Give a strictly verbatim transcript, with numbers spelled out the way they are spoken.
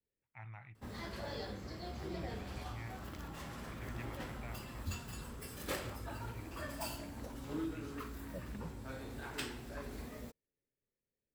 anak itu istilahnya istilahnya kita harus mampu